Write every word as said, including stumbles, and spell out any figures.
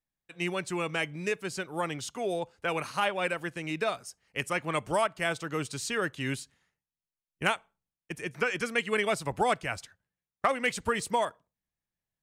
and he went to a magnificent running school that would highlight everything he does. It's like when a broadcaster goes to Syracuse, you're not, it, it, it doesn't make you any less of a broadcaster. Probably makes you pretty smart.